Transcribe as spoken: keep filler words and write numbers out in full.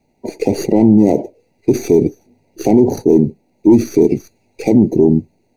ac cachraniad, cyffyrdd, llanuwchlyn, dwyffyrdd, cefngrwm,